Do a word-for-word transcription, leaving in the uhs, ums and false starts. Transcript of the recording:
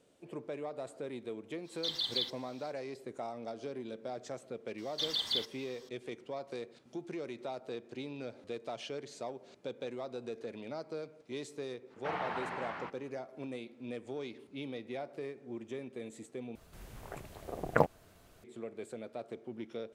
Pentru perioada stării de urgență, recomandarea este ca angajările pe această perioadă să fie efectuate cu prioritate prin detașări sau pe perioadă determinată. Este vorba despre acoperirea unei nevoi imediate, urgente în sistemul de sănătate publică.